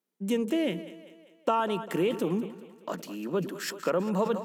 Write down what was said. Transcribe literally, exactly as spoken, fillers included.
विद्यन्ते तानि क्रेतुम् अतीव दुष्करं भवति।